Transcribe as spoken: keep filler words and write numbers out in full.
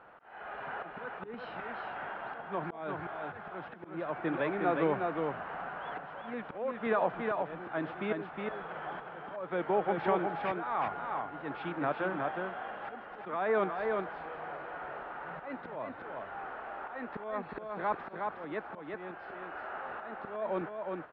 Plötzlich nochmal bessere Stimmung hier auf den Rängen. Also, also Spiel droht wieder auf wieder auf ein Spiel, ein Spiel. Der VfL Bochum schon schon ah, sich entschieden hatte. hatte. fünf zu drei und ein Tor. Ein Tor. Ein Tor. Trapp, Trapp. Jetzt, jetzt ein Tor und und